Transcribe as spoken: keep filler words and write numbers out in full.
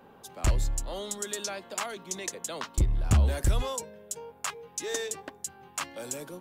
spouse. I don't really like to argue, nigga, don't get loud. Now come on, yeah, a Lego.